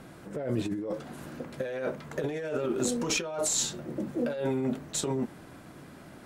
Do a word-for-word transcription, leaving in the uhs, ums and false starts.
How many have you got? Uh, in here there's bush arts and some